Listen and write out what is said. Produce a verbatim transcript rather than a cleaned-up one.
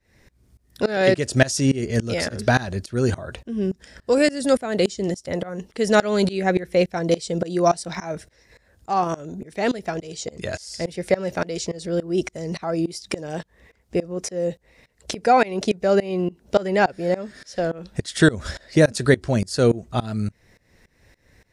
Uh, it gets messy. It looks, yeah. it's bad. It's really hard. Mm-hmm. Well, because there's no foundation to stand on. Because not only do you have your faith foundation, but you also have um, your family foundation. Yes. And if your family foundation is really weak, then how are you going to be able to keep going and keep building, building up, you know? So it's true. Yeah, that's a great point. So, um,